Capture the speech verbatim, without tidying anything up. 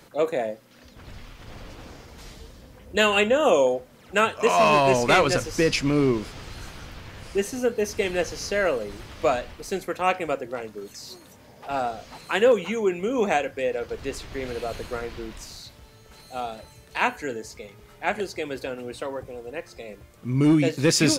Okay. Now I know not this oh, isn't this game that was a bitch move. This isn't this game necessarily, but since we're talking about the grind boots, uh, I know you and Moo had a bit of a disagreement about the grind boots uh, after this game. After this game was done and we start working on the next game. Moo, this you, is